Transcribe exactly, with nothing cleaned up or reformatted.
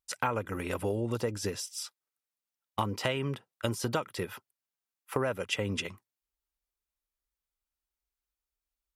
its allegory of all that exists, untamed and seductive, forever changing.